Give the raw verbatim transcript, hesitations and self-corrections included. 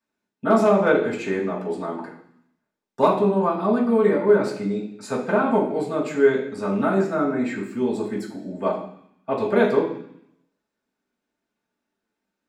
Na záver ešte jedna poznámka. Platónova alegória o jaskyni sa právom označuje za najznámejšiu filozofickú úvahu. A to preto,